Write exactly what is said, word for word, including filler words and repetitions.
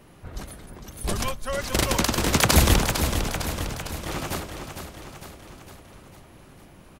Remote turret deployed.